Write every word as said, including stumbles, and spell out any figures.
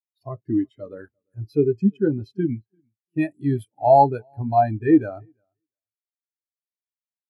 talk to each other. And so the teacher and the student can't use all that combined data